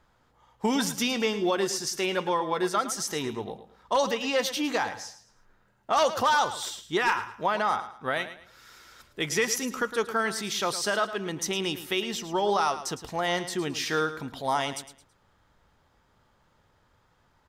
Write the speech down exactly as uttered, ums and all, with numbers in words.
Who's deeming what is sustainable or what is unsustainable? Oh, the E S G guys. Oh, Klaus. Yeah, why not, right? Existing cryptocurrencies shall set up and maintain a phased rollout to plan to ensure compliance.